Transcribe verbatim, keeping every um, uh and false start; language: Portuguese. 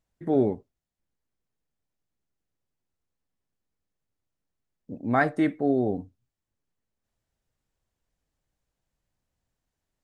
Tipo, mas tipo,